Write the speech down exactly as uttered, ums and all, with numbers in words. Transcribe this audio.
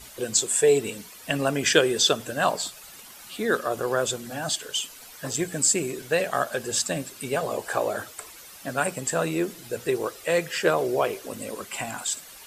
evidence of fading. And let me show you something else. Here are the resin masters. As you can see, they are a distinct yellow color. And I can tell you that they were eggshell white when they were cast.